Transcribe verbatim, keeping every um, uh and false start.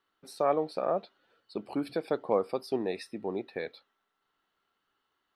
Zahlungsart, so prüft der Verkäufer zunächst die Bonität.